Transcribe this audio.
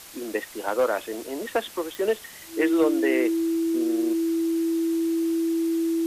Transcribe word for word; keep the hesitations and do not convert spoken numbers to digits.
investigadoras. En, en esas profesiones es donde